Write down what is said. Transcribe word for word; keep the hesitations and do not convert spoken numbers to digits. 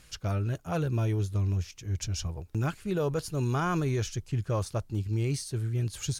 szkalny, ale mają zdolność czynszową. Na chwilę obecną mamy jeszcze kilka ostatnich miejsc, więc wszystkie